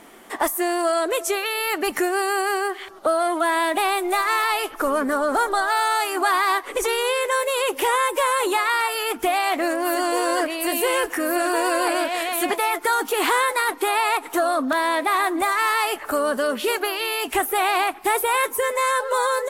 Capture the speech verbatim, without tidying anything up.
明日を導く終われないこの想いは虹色に輝いてる続く全て解き放って止まらない鼓動響かせ大切なもの